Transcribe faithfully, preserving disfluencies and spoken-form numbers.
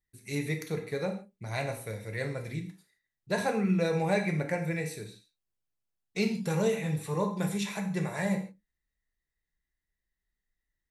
ايه فيكتور كده معانا في في ريال مدريد، دخل المهاجم مكان فينيسيوس. انت رايح انفراد مفيش حد معاك.